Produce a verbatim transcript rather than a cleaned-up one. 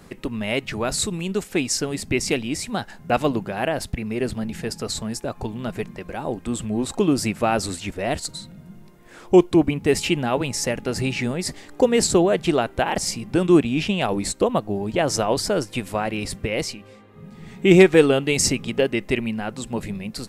O médio, assumindo feição especialíssima, dava lugar às primeiras manifestações da coluna vertebral, dos músculos e vasos diversos. O tubo intestinal em certas regiões começou a dilatar-se, dando origem ao estômago e às alças de várias espécies, e revelando em seguida determinados movimentos